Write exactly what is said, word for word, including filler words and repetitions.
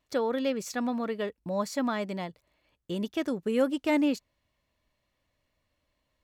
സ്റ്റോറിലെ വിശ്രമമുറികൾ മോശമായതിനാൽ എനിക്കത് ഉപയോഗിക്കാനേ ഇഷ്ട